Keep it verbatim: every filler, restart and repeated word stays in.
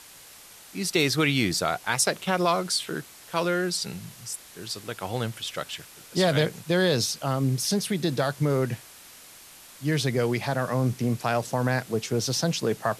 These days, what do you use? Uh, asset catalogs for colors? And there's a, like a whole infrastructure for this, Yeah, right? there, there is. Um, since we did dark mode years ago, we had our own theme file format, which was essentially a prop